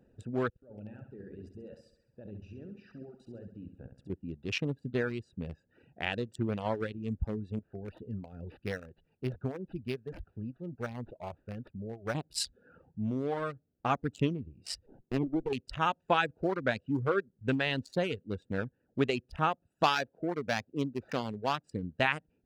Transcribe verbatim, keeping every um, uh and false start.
is worth throwing out there is this, that a Jim Schwartz-led defense, with the addition of Za'Darius Smith, added to an already imposing force in Myles Garrett, is going to give this Cleveland Browns offense more reps, more opportunities. And with a top five quarterback, you heard the man say it, listener, with a top five quarterback in Deshaun Watson, that